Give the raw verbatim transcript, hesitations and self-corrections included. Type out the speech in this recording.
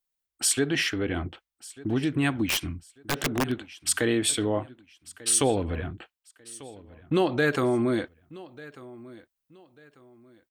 Следующий вариант будет необычным. Это будет, скорее всего, соло-вариант. Но до этого мы